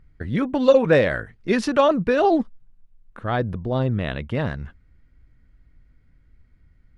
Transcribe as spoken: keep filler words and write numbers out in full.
"Are you below there? Is it on Bill?" cried the blind man again.